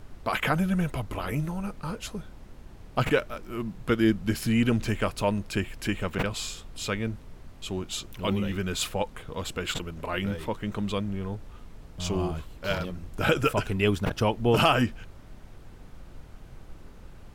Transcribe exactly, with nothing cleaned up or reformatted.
but I can't remember Brian on it actually. I get, but the the three of them take a turn, take take a verse singing, so it's oh, uneven right. as fuck, especially when Brian right. fucking comes in, you know. So oh, um, the, the fucking nails in that chalkboard. Aye.